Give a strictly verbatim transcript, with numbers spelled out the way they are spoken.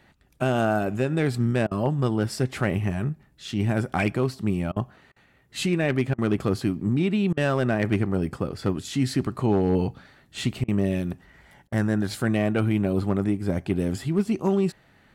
Uh, then there's Mel, Melissa Trahan. She has I Ghost Mio. She and I have become really close. To Meaty Mel and I have become really close. So she's super cool. She came in. And then there's Fernando, who knows, one of the executives. He was the only